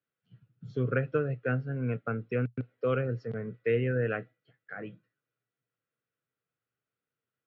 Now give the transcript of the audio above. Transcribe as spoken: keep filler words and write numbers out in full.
Sus restos descansan en el Panteón de Actores del Cementerio de la Chacarita.